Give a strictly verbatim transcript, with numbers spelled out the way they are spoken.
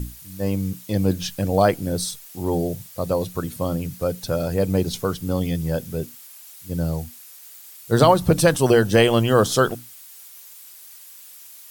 name, image, and likeness rule. Thought that was pretty funny, but uh, he hadn't made his first million yet. But, you know, there's always potential there, Jalen. You're a certain